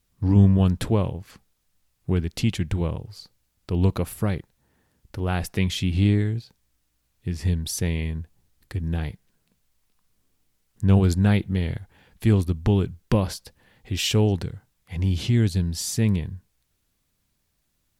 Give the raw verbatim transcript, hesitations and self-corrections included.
Room one twelve, where the teacher dwells, the look of fright, the last thing she hears is him saying good night. Noah's nightmare feels the bullet bust his shoulder, and he hears him singing.